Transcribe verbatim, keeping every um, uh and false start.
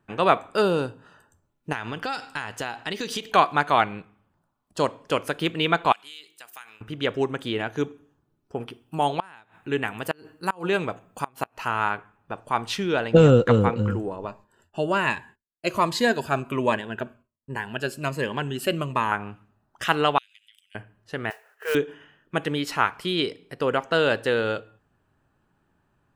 ก็แบบเออหนังมันก็อาจจะอันนี้คือคิดเกาะมาก่อนจดจดสคริปต์นี้มาก่อนที่จะฟังพี่เบียร์พูดเมื่อกี้นะคือผมมองว่าหรือหนังมันจะเล่าเรื่องแบบความศรัทธาแบบความเชื่ออะไรเงี้ยกับความกลัวว่ะเพราะว่าไอความเชื่อกับความกลัวเนี่ยมันกับหนังมันจะนำเสนอว่ามันมีเส้นบางๆคันระหว่างกันอยู่นะใช่ไหมคือมันจะมีฉากที่ไอตัวด็อกเตอร์เจอ